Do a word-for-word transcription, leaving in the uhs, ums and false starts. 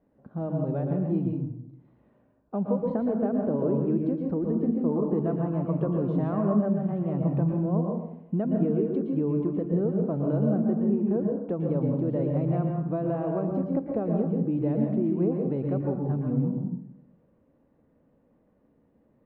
hôm mười ba tháng Giêng. Ông Phúc sáu mươi tám tuổi, giữ chức Thủ tướng Chính phủ từ năm hai nghìn không trăm mười sáu đến năm hai nghìn không trăm hai mươi mốt, nắm giữ chức vụ Chủ tịch nước phần lớn mang tính nghi thức trong vòng chưa đầy hai năm và là quan chức cấp cao nhất bị đảng truy quét về các vụ tham nhũng.